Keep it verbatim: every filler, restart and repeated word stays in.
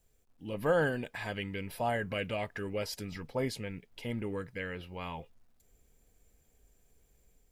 Laverne, having been fired by Doctor Weston's replacement, came to work there as well.